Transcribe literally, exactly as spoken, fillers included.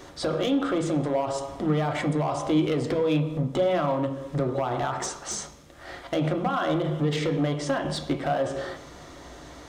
So increasing velocity, reaction velocity is going down the y-axis. And combined, this should make sense because